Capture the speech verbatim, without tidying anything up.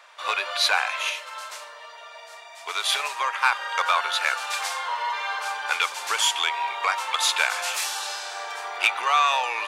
hooded sash, with a silver hat about his head, and a bristling black mustache. He growls